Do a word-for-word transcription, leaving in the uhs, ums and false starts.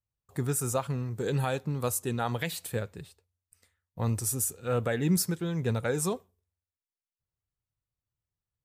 gewisse Sachen beinhalten, was den Namen rechtfertigt. Und das ist äh, bei Lebensmitteln generell so.